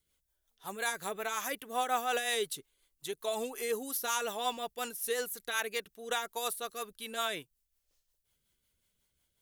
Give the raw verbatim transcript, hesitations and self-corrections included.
हमरा घबराहटि भऽ रहल अछि जे कहूँ एहू साल हम अपन सेल्स टारगेट पूरा कऽ सकब कि नहि।